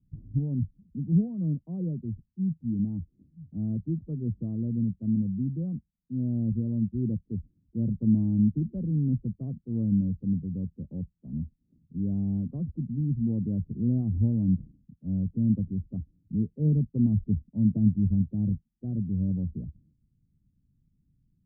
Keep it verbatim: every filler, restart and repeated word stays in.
on niin kuin huonoin ajatus ikinä. Ää, TikTokissa on levinnyt tämmönen video. Ää, siellä on pyydetty kertomaan typerimmistä tatuoinneista, mitä te olette ottanut. Ja kaksikymmentäviisivuotias Lea Holland ää, Kentuckysta niin ehdottomasti on tämän kisan kär, kärkihevosia.